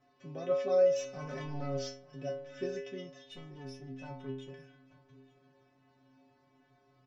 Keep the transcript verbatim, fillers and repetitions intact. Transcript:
Butterflies are the animals adapt physically to changes in temperature.